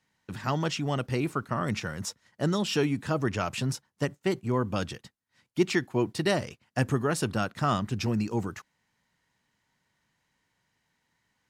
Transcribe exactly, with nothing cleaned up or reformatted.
of how much you want to pay for car insurance, and they'll show you coverage options that fit your budget. Get your quote today at Progressive dot com to join the over